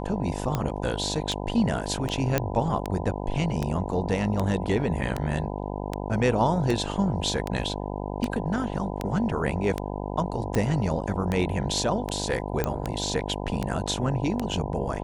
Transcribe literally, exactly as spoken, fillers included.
Toby thought of the six peanuts which he had bought with the penny Uncle Daniel had given him, and amid all his homesickness, he could not help wondering if Uncle Daniel ever made himself sick with only six peanuts when he was a boy.